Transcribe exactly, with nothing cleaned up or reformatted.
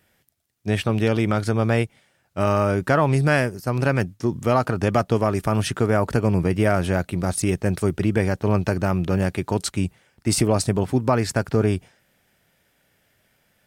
v dnešnom dieli Max em em á. Uh, Karol, my sme samozrejme veľakrát debatovali, fanúšikovia Oktagonu vedia, že akým asi je ten tvoj príbeh, ja to len tak dám do nejakej kocky. Ty si vlastne bol futbalista, ktorý